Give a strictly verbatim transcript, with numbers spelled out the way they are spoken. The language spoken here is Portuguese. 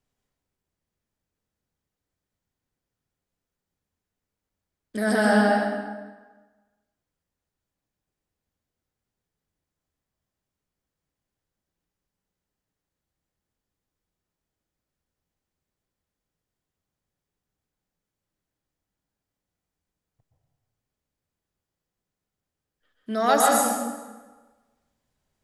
Aham. Nossa,